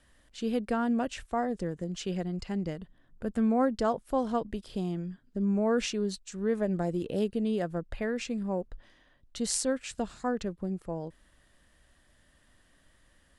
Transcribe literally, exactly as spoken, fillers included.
She had gone much farther than she had intended, but the more doubtful help became, the more she was driven by the agony of a perishing hope to search the heart of Wingfold.